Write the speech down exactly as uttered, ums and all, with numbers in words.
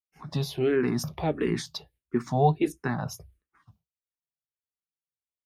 This release published before his death.